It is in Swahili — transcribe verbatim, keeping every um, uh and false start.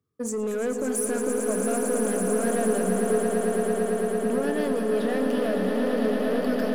Zimewekwa sako kwa bako na duara la bluu. Duara lenye rangi ya bluu limewekwa